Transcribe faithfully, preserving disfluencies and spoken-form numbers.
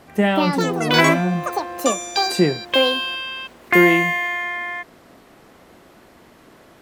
Down, down to one. Two. Two. Three. Three.